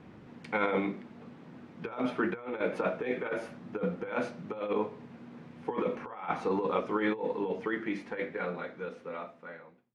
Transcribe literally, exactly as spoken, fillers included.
Um, Domes for Donuts, I think that's the best bow for the price. A, little, a three little, little three-piece takedown like this that I found.